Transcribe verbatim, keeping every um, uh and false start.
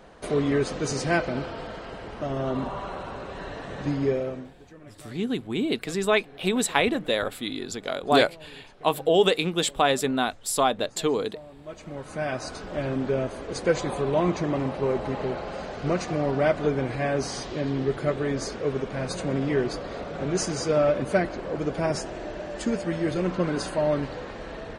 Four years that this has happened. Um, the, um, the German it's really weird because he's like he was hated there a few years ago. Like, yeah. Of all the English players in that side that toured, much more fast, and uh, especially for long-term unemployed people, much more rapidly than it has in recoveries over the past twenty years. And this is, uh, in fact, over the past two or three years, unemployment has fallen